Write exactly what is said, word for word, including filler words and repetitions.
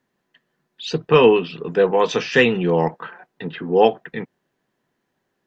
Suppose there was a Shane York, and you walked into